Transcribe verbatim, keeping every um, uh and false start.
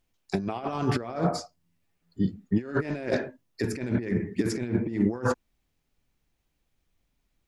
and not on drugs, you're gonna, it's gonna be, a, it's gonna be worth